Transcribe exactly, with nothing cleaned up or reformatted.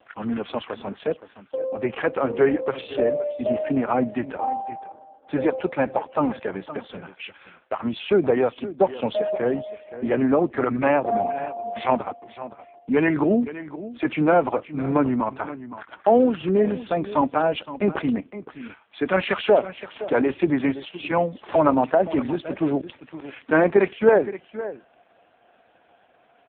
en mille neuf cent soixante-sept, on décrète un deuil officiel et des funérailles d'État. C'est dire toute l'importance qu'avait ce personnage. Parmi ceux, d'ailleurs, qui portent son cercueil, il y a nul autre que le maire de Montréal, Jean Drapeau. Lionel Groulx, c'est une œuvre monumentale. onze mille cinq cents pages imprimées. C'est un chercheur qui a laissé des institutions fondamentales qui existent toujours. C'est un intellectuel